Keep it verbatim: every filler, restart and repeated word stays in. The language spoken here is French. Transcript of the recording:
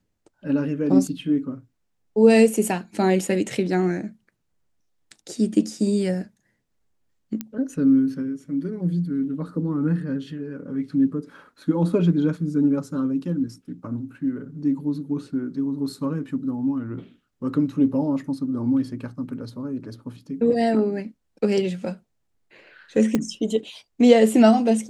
Elle arrivait à les Pense- situer, quoi. Ouais, c'est ça. Enfin, elle savait très bien euh, qui était qui. euh. Ouais, ça me, ça, ça me donne envie de, de voir comment ma mère réagirait avec tous mes potes. Parce qu'en soi, j'ai déjà fait des anniversaires avec elle, mais c'était pas non plus euh, des grosses, grosses, euh, des grosses, grosses soirées. Et puis au bout d'un moment, elle, euh, bah, comme tous les parents, hein, je pense au bout d'un moment, ils s'écartent un peu de la soirée et ils te laissent profiter, quoi. Ouais, ouais, ouais. Ouais, je vois. Je vois ce que tu veux dire. Mais euh, c'est marrant parce que